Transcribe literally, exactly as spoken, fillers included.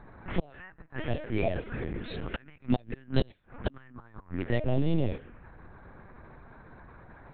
Yes, so I make my business to mind my own. You take my meaning?